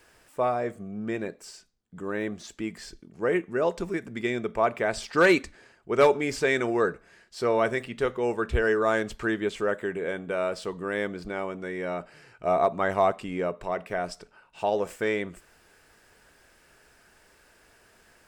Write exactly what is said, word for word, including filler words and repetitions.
five minutes, Graham speaks right relatively at the beginning of the podcast straight without me saying a word. So I think he took over Terry Ryan's previous record, and uh, so Graham is now in the uh, uh, Up My Hockey uh, podcast Hall of Fame.